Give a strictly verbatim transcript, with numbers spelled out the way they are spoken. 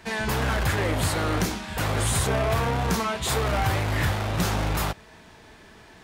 And our grapes are so much alike.